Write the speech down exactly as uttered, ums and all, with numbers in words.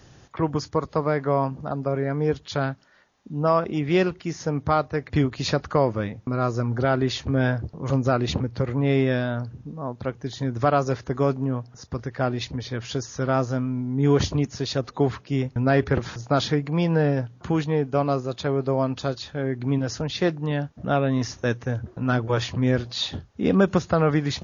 klubu sportowego Andoria Mircze. No i wielki sympatyk piłki siatkowej. Razem graliśmy, urządzaliśmy turnieje, no praktycznie dwa razy w tygodniu spotykaliśmy się wszyscy razem, miłośnicy siatkówki. Najpierw z naszej gminy, później do nas zaczęły dołączać gminy sąsiednie, no ale niestety nagła śmierć i my postanowiliśmy